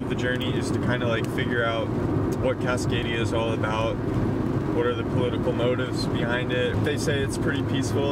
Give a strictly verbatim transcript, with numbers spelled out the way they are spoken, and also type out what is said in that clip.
The journey is to kind of like figure out what Cascadia is all about. What are the political motives behind it? They say it's pretty peaceful.